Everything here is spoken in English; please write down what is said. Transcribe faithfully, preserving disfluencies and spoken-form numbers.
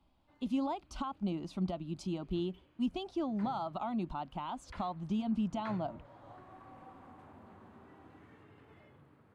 If you like top news from W T O P, we think you'll love our new podcast called the D M V Download.